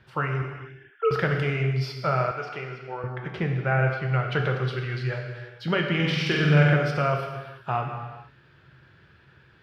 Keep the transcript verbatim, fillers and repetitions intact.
frame, those kind of games. Uh, this game is more akin to that if you've not checked out those videos yet. So you might be interested in that kind of stuff. Um,